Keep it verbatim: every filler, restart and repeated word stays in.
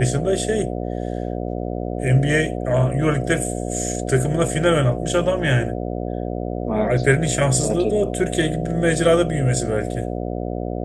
dışında şey N B A Euroleague'de takımına final oynatmış adam yani. Evet. Alperen'in şanssızlığı da Türkiye gibi bir mecrada büyümesi belki.